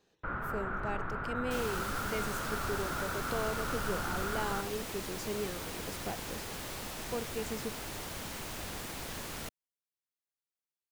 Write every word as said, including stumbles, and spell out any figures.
Fue un parto que me desestructuró un poco todo lo que yo hablaba e incluso enseñaba de los partos, porque se